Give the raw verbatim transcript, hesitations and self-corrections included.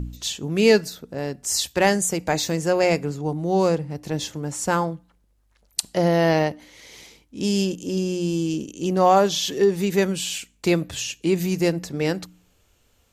O medo, a desesperança e paixões alegres, o amor, a transformação. Uh, e, e, e nós vivemos tempos, evidentemente,